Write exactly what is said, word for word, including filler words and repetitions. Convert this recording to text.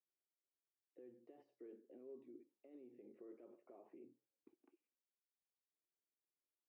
They're desperate and will do anything for a cup of coffee.